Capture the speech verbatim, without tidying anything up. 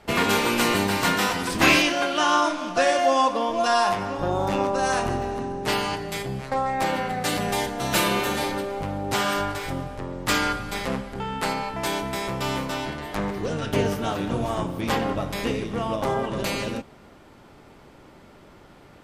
Sweet along, they walk on by, on by. Well, I guess now you know how I'm feeling about the day wrong.